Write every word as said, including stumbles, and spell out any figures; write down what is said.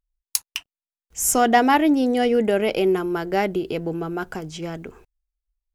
Soda mar nyinyo yudore e nam Magadi e boma ma Kajiado.